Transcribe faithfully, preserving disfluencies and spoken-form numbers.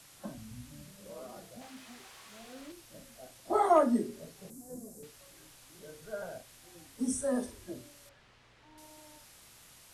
Where are you? He said,